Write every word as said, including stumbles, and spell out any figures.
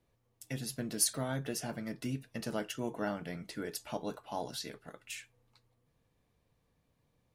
It has been described as having a deep intellectual grounding to its public policy approach.